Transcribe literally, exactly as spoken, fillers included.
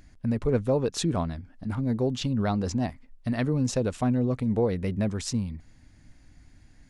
And they put a velvet suit on him and hung a gold chain around his neck, and everyone said a finer-looking boy they'd never seen.